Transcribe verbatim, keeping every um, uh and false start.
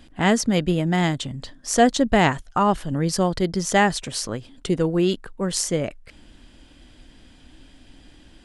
As may be imagined, such a bath often resulted disastrously to the weak or sick.